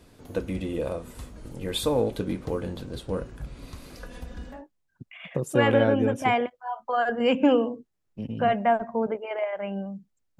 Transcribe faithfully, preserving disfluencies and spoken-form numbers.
the beauty of your soul to be poured into this work. सबसे मैं तो बढ़िया तुमसे आइडिया से पहले वहां पहुंच गई हूँ, हम्म, गड्ढा खोद के रह रही हूँ।